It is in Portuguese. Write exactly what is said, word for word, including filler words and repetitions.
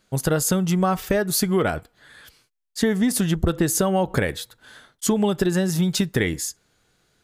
Demonstração de má-fé do segurado. Serviço de proteção ao crédito. Súmula trezentos e vinte e três.